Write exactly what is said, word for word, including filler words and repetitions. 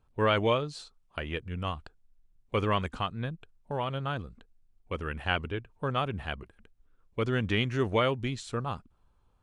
Where I was, I yet knew not, whether on the continent or on an island, whether inhabited or not inhabited, whether in danger of wild beasts or not.